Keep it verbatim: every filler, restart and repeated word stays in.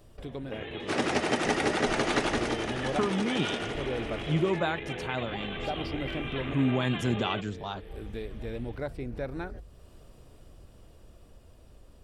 For me, you go back to Tyler Anderson, who went to the Dodgers last.